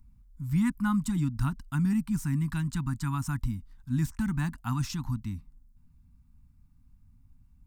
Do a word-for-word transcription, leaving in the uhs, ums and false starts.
व्हिएतनामच्या युद्धात अमेरिकी सैनिकांच्या बचावासाठी लिस्टर बॅग आवश्यक होती.